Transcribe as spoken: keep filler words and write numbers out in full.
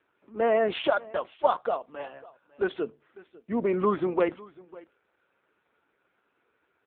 Man, shut the fuck up, man. Listen, you've been losing weight